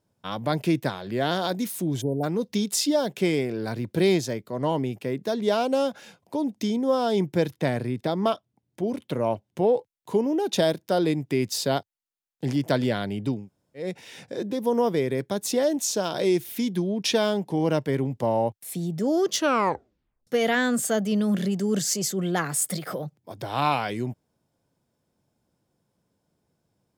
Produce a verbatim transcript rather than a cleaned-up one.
A Banca Italia ha diffuso la notizia che la ripresa economica italiana continua imperterrita, ma purtroppo con una certa lentezza. Gli italiani dunque eh, devono avere pazienza e fiducia ancora per un po'. Fiducia? Speranza di non ridursi sul lastrico. Ma dai, un